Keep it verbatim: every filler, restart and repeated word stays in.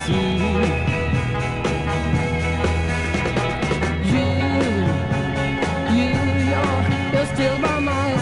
You, you, you're, you're still my